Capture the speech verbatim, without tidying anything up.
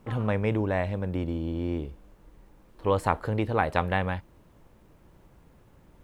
ทำไมไม่ดูแลให้มันดีๆโทรศัพท์เครื่องที่เท่าไหร่จำได้ไหม